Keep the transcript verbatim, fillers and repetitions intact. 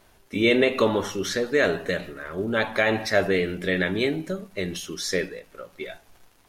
Tiene como su sede alterna una cancha de entrenamiento en su sede propia.